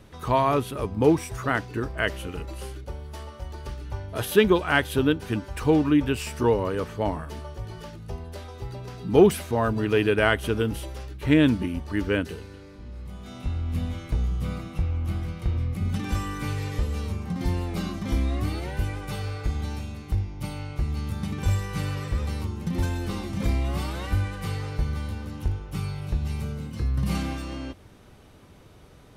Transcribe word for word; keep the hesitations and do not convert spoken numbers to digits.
cause of most tractor accidents. A single accident can totally destroy a farm. Most farm-related accidents can be prevented.